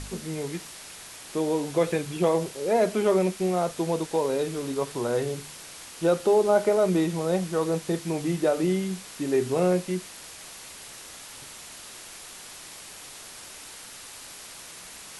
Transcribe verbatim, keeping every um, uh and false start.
Joguinho, viu? Tô gostando de jogar. É, tô jogando com a turma do colégio, League of Legends. Já tô naquela mesma, né? Jogando sempre no mid ali, de LeBlanc.